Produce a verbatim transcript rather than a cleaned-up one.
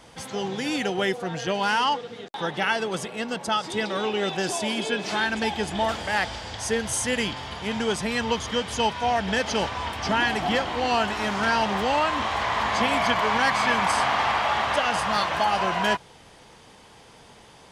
The lead away from Joao for a guy that was in the top ten earlier this season, trying to make his mark back. Sin City into his hand, looks good so far. Mitchell trying to get one in round one. Change of directions does not bother Mitchell.